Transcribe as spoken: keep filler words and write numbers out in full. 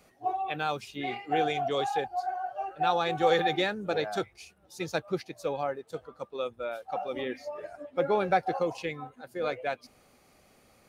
and now she really enjoys it. And now I enjoy it again, but yeah. I took since I pushed it so hard, it took a couple of uh, couple of years. Yeah. But going back to coaching, I feel like that